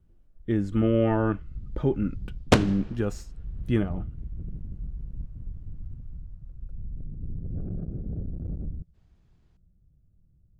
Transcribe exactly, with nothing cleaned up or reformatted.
is more potent than just, you know,